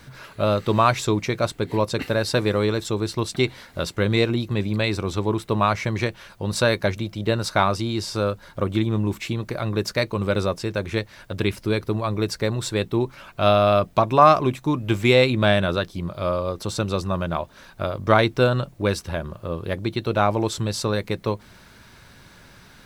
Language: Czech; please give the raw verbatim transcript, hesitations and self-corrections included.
Tomáš Souček a spekulace, které se vyrojily v souvislosti s Premier League. My víme i z rozhovoru s Tomášem, že on se každý týden schází s rodilým mluvčím k anglické konverzaci, takže driftuje k tomu anglickému světu. Padla, Luďku, dvě jména zatím, co jsem zaznamenal. Brighton, West Ham. Jak by ti to dávalo smysl, jak je to